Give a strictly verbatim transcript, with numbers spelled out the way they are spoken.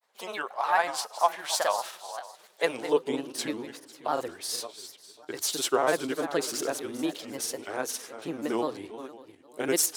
Taking your eyes off yourself and looking to others. It's described in different places as meekness and as humility. And it's